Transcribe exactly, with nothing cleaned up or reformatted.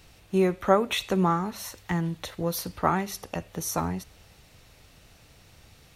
He approached the mass and was surprised at the size.